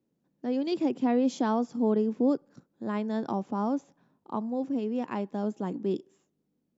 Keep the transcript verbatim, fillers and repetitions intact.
the unit can carry shelves holding food linen or files or move heavier items like beds